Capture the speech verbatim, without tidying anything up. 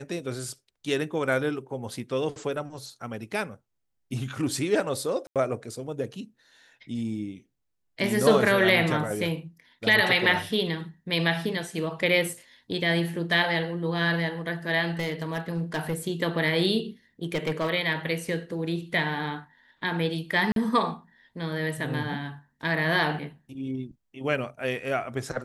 entonces quieren cobrarle como si todos fuéramos americanos, inclusive a nosotros, a los que somos de aquí. Y, Ese y es no, un problema, sí. Claro, me imagino, me imagino si vos querés ir a disfrutar de algún lugar, de algún restaurante, de tomarte un cafecito por ahí y que te cobren a precio turista americano, no debe ser uh-huh. nada agradable. Y, y bueno, eh, a pesar